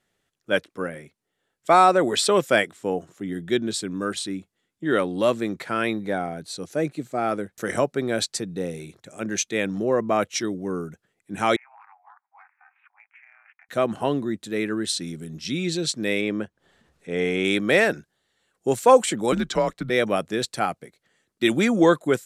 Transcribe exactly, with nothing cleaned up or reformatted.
Let's pray. Father, we're so thankful for your goodness and mercy. You're a loving, kind God. So thank you, Father, for helping us today to understand more about your word and how you want to work with us. We choose to come hungry today to receive. In Jesus' name, amen. Well, folks, we're going to talk today about this topic. Did we work with